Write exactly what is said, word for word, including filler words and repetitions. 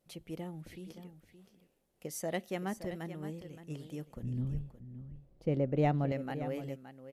Cepirà un figlio che sarà chiamato Emanuele, il Dio con noi. Celebriamo l'Emanuele